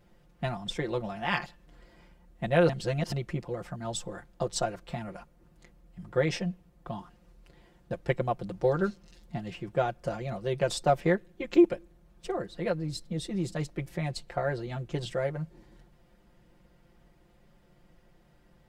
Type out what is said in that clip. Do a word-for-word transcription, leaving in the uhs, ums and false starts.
and on the street looking like that. And the other thing is many people are from elsewhere outside of Canada. Immigration, gone. They'll pick them up at the border, and if you've got, uh, you know, they got stuff here, you keep it. It's yours. They got these, you see these nice big fancy cars the young kids driving?